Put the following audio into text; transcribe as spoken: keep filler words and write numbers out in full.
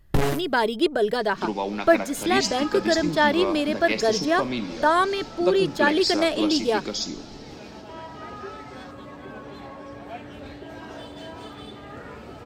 अपनी बारी गी बलगा दा हा, पर जिसलै बैंक कर्मचारी मेरे पर गरजेआ तां में पूरी चाल्ली कन्नै हिल्ली गेआ।